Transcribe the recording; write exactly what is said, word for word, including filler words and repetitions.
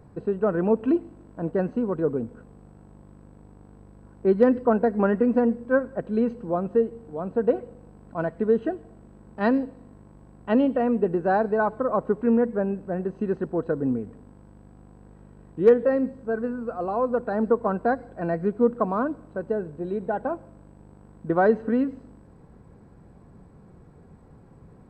This is done remotely and can see what you are doing. Agent contact monitoring center at least once a, once a day on activation, and anytime they desire thereafter, or fifteen minutes when, when the serious reports have been made. Real-time services allows the time to contact and execute commands such as delete data, device freeze,